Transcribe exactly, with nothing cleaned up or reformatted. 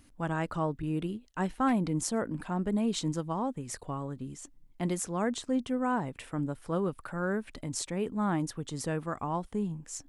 What I call beauty, I find in certain combinations of all these qualities, and is largely derived from the flow of curved and straight lines which is over all things.